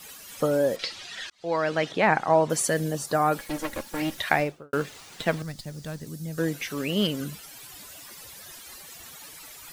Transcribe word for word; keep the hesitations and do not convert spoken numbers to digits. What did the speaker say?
foot. Or, like, yeah, all of a sudden this dog is like a breed type or temperament type of dog that would never dream